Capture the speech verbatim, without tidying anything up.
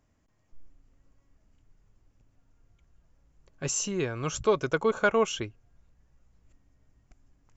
асия ну что ты такой хороший